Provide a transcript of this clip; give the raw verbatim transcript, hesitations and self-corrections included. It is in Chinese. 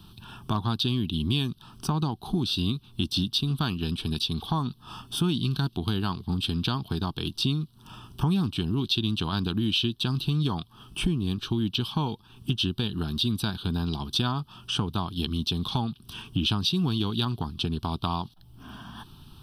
包括监狱里面遭到酷刑以及侵犯人权的情况，所以应该不会让王全璋回到北京。同样卷入七零九案的律师江天勇，去年出狱之后，一直被软禁在河南老家，受到严密监控。以上新闻由央广整理报道。